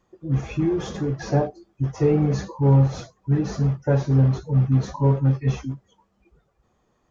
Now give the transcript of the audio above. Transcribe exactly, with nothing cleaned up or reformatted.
refused to accept the Tanis Court's recent precedents on these corporate issues.